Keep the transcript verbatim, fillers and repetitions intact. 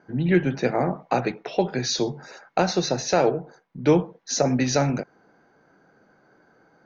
Milieu de terrain avec Progresso Associação do Sambizanga.